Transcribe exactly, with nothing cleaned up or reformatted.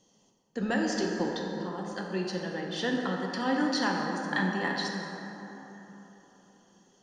The most important parts of regeneration are the tidal channels and the adjacent